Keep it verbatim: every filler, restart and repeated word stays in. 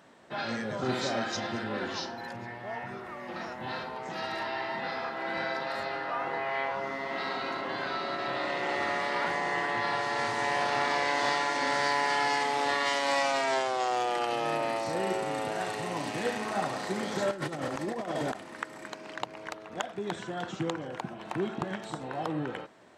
in the first side configuration. Arizona. Well done. That'd be a scratch-built airplane. Blueprints and a lot of wood.